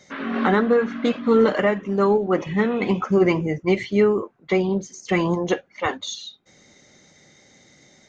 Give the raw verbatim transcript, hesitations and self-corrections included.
A number of people read law with him, including his nephew, James Strange French.